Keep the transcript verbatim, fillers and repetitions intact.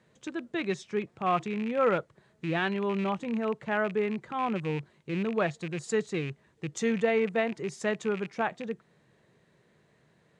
to the biggest street party in Europe, the annual Notting Hill Caribbean Carnival in the west of the city. The two-day event is said to have attracted a